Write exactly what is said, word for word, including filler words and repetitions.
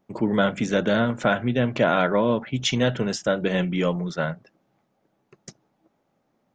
کنکور منفی زدم فهمیدم که اعراب هیچی نتونستن بهم بیاموزند.